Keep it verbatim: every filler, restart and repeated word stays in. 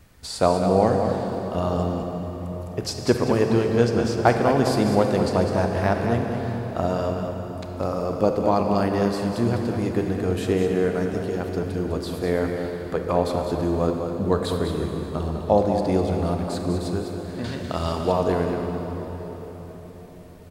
sell more. Um, it's a different way of doing business. I can only see more things like that happening. Um, uh, but the bottom line is you do have to be a good negotiator, and I think you have to do what's fair, but you also have to do what works for you. Um, all these deals are non-exclusive. Uh, while they're in